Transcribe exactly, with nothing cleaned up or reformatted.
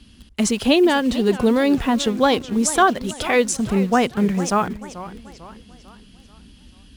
As he came out into the glimmering patch of light, we saw that he carried something white under his arm.